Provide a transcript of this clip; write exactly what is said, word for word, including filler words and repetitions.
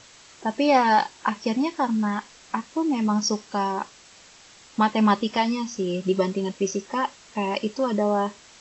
Tapi ya akhirnya karena aku memang suka matematikanya sih dibandingkan fisika, kayak itu adalah